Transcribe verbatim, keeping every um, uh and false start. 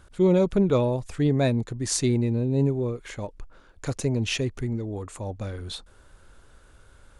Through an open door, three men could be seen in an inner workshop, cutting and shaping the wood for bows.